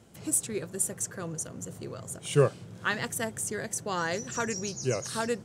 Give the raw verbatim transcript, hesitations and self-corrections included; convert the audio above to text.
history of the sex chromosomes, if you will. So sure. I'm X X, you're X Y. How did we? Yes. How did